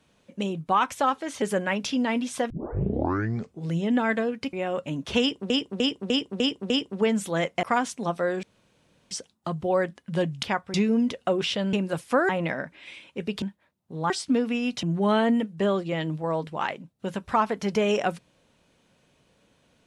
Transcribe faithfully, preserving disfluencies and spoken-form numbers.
It made box office as a nineteen ninety-seven Leonardo DiCaprio and Kate wait, wait, wait, wait, wait, Winslet crossed lovers aboard the DiCaprio doomed ocean became the first liner. It became the first movie to one billion worldwide with a profit today of